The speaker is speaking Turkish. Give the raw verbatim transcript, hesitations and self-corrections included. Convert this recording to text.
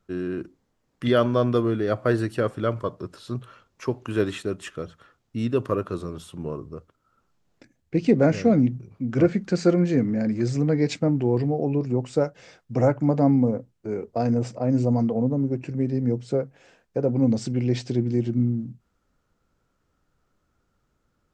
Ee, Bir yandan da böyle yapay zeka falan patlatırsın. Çok güzel işler çıkar. İyi de para kazanırsın bu arada. Peki ben şu Yani an ha, grafik tasarımcıyım. Yani yazılıma geçmem doğru mu olur, yoksa bırakmadan mı e, aynı aynı zamanda onu da mı götürmeliyim, yoksa ya da bunu nasıl birleştirebilirim?